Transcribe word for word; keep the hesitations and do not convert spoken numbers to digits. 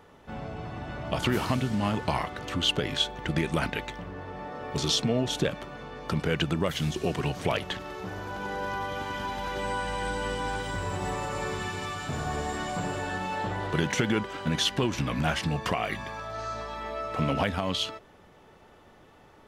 A three hundred mile arc through space to the Atlantic was a small step compared to the Russians' orbital flight. But it triggered an explosion of national pride. From the White House